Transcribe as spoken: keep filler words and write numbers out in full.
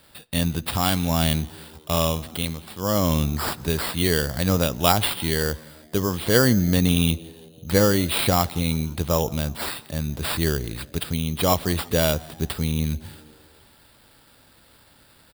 in the timeline of Game of Thrones this year. I know that last year there were very many very shocking developments in the series, between Joffrey's death, between